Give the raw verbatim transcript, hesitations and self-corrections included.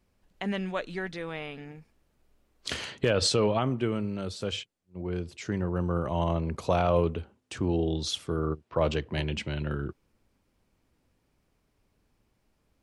and then what you're doing. Yeah, so I'm doing a session with Trina Rimmer on cloud tools for project management or